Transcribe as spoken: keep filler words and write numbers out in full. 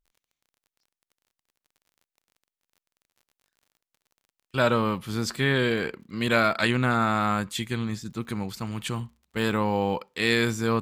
Claro, pues es que, mira, hay una chica en el instituto que me gusta mucho, pero es de